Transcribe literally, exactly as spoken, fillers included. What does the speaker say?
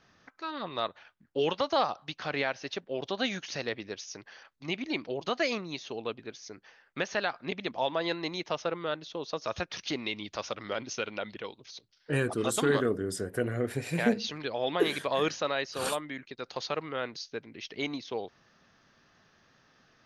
alanlar. Orada da bir kariyer seçip orada da yükselebilirsin. Ne bileyim orada da en iyisi olabilirsin. Mesela ne bileyim Almanya'nın en iyi tasarım mühendisi olsa zaten Türkiye'nin en iyi tasarım mühendislerinden biri olursun. Evet, Anladın orası mı? öyle oluyor zaten abi. Yani şimdi Almanya gibi ağır sanayisi olan bir ülkede tasarım mühendislerinde işte en iyisi ol.